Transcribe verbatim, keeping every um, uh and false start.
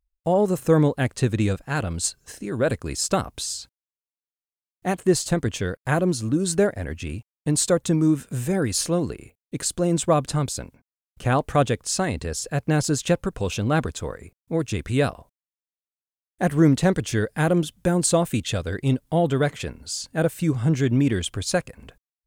all the thermal activity of atoms theoretically stops. At this temperature, atoms lose their energy and start to move very slowly, explains Rob Thompson, Cal project scientist at NASA's Jet Propulsion Laboratory, or J P L. At room temperature, atoms bounce off each other in all directions at a few hundred meters per second,